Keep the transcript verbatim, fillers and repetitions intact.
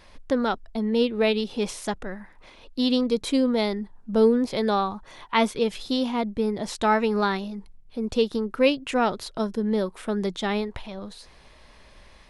them up and made ready his supper, eating the two men, bones and all, as if he had been a starving lion, and taking great draughts of the milk from the giant pails.